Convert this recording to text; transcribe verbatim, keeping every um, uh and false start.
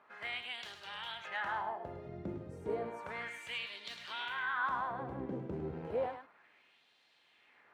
Thinking about you since receiving your call. Yeah.